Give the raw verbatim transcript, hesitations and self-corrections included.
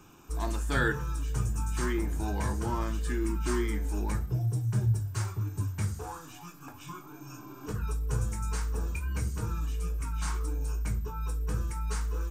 on the third. Three, four, one, two, three, four.